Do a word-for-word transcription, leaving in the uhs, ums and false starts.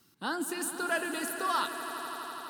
アンセストラルレストア。